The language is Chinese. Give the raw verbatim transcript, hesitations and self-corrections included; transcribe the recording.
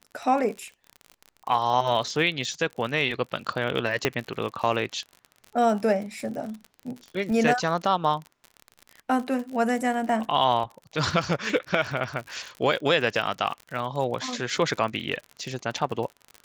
college。哦，所以你是在国内有个本科，然后又来这边读了个 college，嗯，对，是的。你你呢？所以你在加拿大吗？啊，对，我在加拿大。哦，对，我也我也在加拿大，然后我哦，是硕士刚毕业，其实咱差不多。